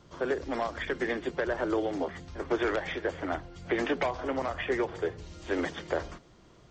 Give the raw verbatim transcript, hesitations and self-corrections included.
Daxili münaqişə birinci belə həll olunmur. Bu cür vəhşicəsinə. Birinci daxili münaqişə yoxdur bizim məsciddə.